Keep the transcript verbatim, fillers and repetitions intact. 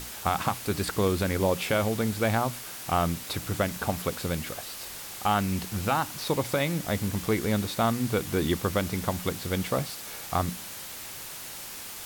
uh, have to disclose any large shareholdings they have um, to prevent conflicts of interest. And that sort of thing, I can completely understand that, that you're preventing conflicts of interest. Um,